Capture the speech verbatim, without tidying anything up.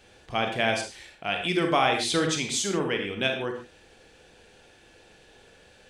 podcast, uh, either by searching Suno Radio Network